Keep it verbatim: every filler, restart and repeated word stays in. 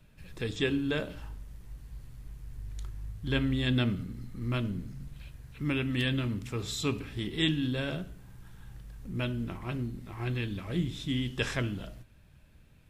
تجلى لم ينم من لم ينم في الصبح إلا من عن عن العيش تخلى.